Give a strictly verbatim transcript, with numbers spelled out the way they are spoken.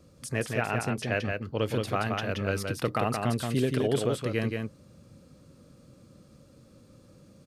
das nicht für eins entscheiden oder für zwei entscheiden, weil es gibt da ganz, ganz viele großartige